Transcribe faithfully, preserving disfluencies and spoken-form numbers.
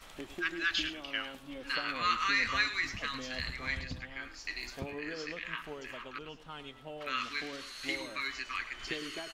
That, that shouldn't count. No, I, I always count it anyway, just because it is what it is. What we're really looking for is like a little tiny hole in the forest floor. People voted like a